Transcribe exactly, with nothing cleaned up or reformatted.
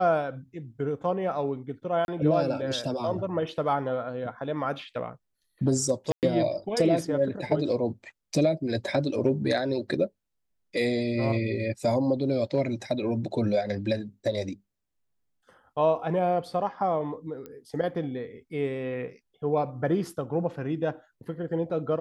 بريطانيا او انجلترا، يعني اللي هو لا ال- لا مش تبعنا. الاندر مش تبعنا، هي حاليا ما عادش تبعنا. بالظبط، هي طيب طلعت كويس، من هي فكره الاتحاد كويسه. الأوروبي، طلعت من الاتحاد الأوروبي يعني وكده. اه إيه، فهم دول يعتبر الاتحاد الأوروبي كله، يعني البلاد التانية دي. اه انا بصراحه م- م- سمعت ال- إيه، هو باريس تجربه فريده، وفكره ان انت